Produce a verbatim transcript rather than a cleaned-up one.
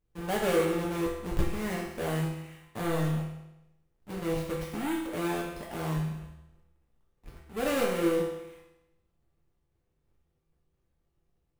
mother, you know, with the parents, uh, um, you know, succeed, and um, literally,